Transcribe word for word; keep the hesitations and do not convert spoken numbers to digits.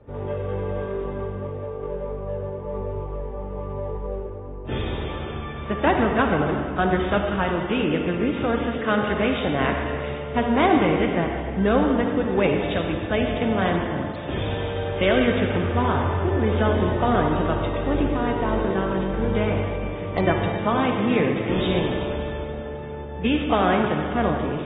The federal government, under Subtitle D of the Resources Conservation Act, has mandated that no liquid waste shall be placed in landfills. Failure to comply could result in fines of up to twenty-five thousand dollars per day and up to five years in jail. These fines and penalties